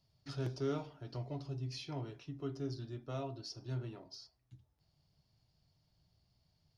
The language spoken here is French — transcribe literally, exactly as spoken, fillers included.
Le Créateur est en contradiction avec l'hypothèse de départ de sa bienveillance.